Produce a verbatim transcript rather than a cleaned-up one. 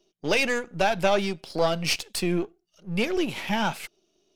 Later, that value plunged to nearly half.